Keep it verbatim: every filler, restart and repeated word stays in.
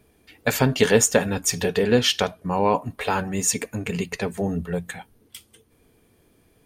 Er fand die Reste einer Zitadelle, Stadtmauer und planmäßig angelegter Wohnblöcke.